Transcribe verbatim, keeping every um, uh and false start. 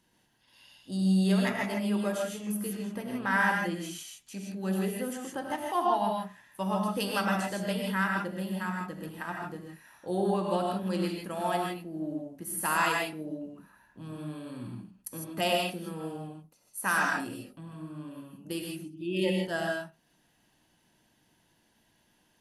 E eu na academia eu gosto de músicas muito animadas, tipo, às vezes eu escuto até forró, forró que tem uma batida bem rápida, bem rápida, bem rápida, ou eu boto um eletrônico, psycho, um, um techno, sabe, um David Guetta.